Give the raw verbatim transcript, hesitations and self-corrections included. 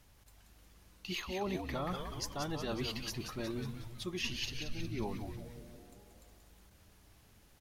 Die Chronika ist eine der wichtigsten Quellen zur Geschichte der Religion.